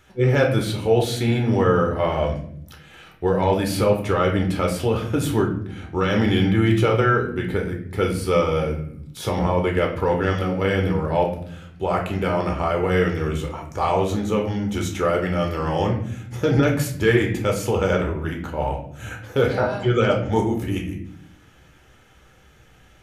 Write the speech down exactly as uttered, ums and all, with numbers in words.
They had this whole scene where um, where all these self-driving Teslas were ramming into each other because because uh, somehow they got programmed that way, and they were all blocking down a highway, and there was thousands of them just driving on their own. The next day, Tesla had a recall yeah. after that movie.